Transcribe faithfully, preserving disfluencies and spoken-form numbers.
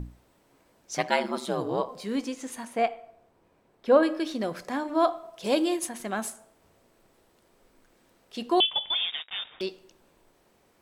社会保障を充実させ、教育費の負担を軽減させます。気候